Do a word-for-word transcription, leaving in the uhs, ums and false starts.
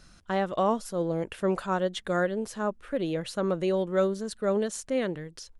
I have also learnt from cottage gardens how pretty are some of the old roses grown as standards.